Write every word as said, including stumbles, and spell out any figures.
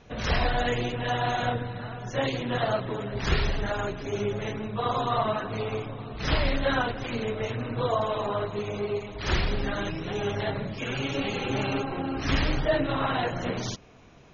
زينب جئناك من بعدي جئناك من بعدي جئناك نبكي بدمعة